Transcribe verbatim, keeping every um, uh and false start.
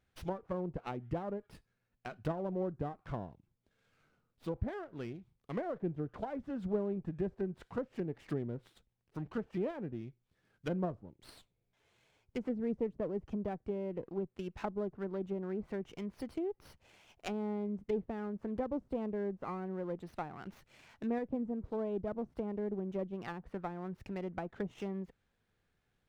smartphone to I doubt it at dollemore dot com. So apparently, Americans are twice as willing to distance Christian extremists from Christianity than Muslims. This is research that was conducted with the Public Religion Research Institute, and they found some double standards on religious violence. Americans employ a double standard when judging acts of violence committed by Christians.